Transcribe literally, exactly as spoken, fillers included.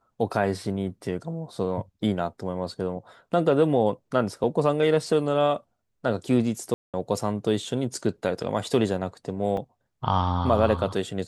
お返しにっていうかもう、その、いいなと思いますけども。なんかでも、なんですか、お子さんがいらっしゃるなら、なんか休日とかお子さんと一緒に作ったりとか、まあ一人じゃなくても、まあ誰かとあ一緒に